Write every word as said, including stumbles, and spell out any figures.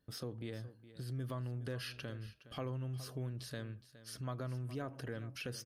sobie, zmywaną deszczem, paloną słońcem, smaganą wiatrem przez